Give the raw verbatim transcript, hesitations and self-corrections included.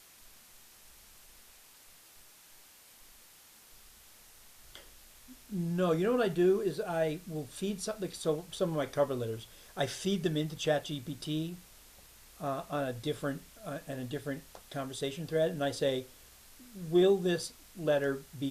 No, you know what I do is I will feed something. So some of my cover letters, I feed them into ChatGPT uh, on a different uh, and a different conversation thread, and I say, "Will this letter be